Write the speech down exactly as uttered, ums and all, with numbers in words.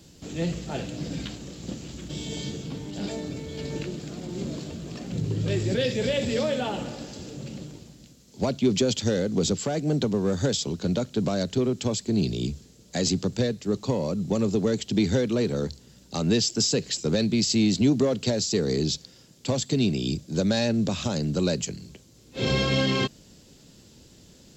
네, 아래. Ready, ready, ready, oila. What you've just heard was a fragment of a rehearsal conducted by Arturo Toscanini as he prepared to record one of the works to be heard later on this, the sixth of N B C's new broadcast series, Toscanini, the Man Behind the Legend.